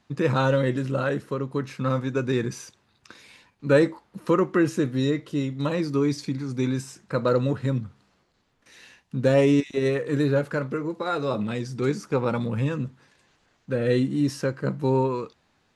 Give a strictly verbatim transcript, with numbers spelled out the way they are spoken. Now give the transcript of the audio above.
enterraram eles lá e foram continuar a vida deles. Daí foram perceber que mais dois filhos deles acabaram morrendo. Daí eh, eles já ficaram preocupados, ó, mais dois acabaram morrendo. Daí isso acabou.